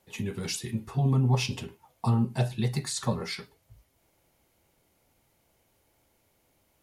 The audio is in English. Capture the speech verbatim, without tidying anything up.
University in Pullman, Washington on an athletic scholarship.